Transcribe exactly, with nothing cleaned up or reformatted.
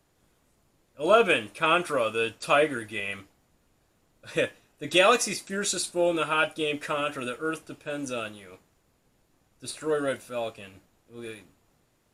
eleven. Contra, the Tiger game. The galaxy's fiercest foe in the hot game Contra. The Earth depends on you. Destroy Red Falcon.